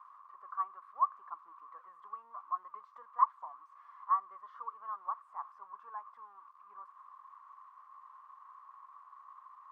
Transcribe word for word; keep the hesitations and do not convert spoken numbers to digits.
to the kind of work the company tutor is doing on the digital platforms. And there's a show even on WhatsApp. So would you like to, you know,